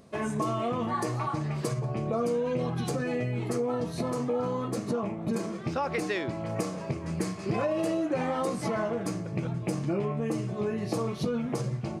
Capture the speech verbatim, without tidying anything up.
And Mom, don't you think you want someone to talk to? Talk it to. Lay down, son. No need to leave so soon.